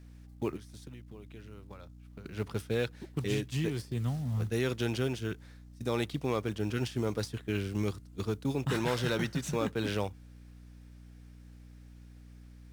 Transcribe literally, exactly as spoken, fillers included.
c'est celui pour lequel je, voilà, je, je préfère. Beaucoup de et G G aussi, non? D'ailleurs, John John, je, si dans l'équipe on m'appelle John John, je suis même pas sûr que je me retourne tellement j'ai l'habitude qu'on m'appelle Jean.